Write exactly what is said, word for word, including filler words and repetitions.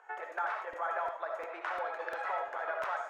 Get knocked it right off like baby boy, giving us home right up right.